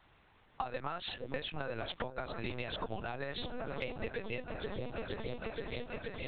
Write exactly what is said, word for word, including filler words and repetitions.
Además, es una de las pocas líneas comunales e independientes.